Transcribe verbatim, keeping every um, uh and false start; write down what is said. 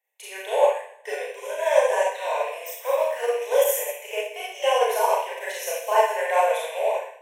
Dear Door, go to Blue Nile dot com and use promo code LISTEN to get fifty dollars off your purchase of five hundred dollars or more.